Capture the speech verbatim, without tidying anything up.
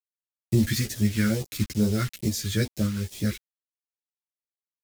Une petite rivière quitte le lac et se jette dans le fjord.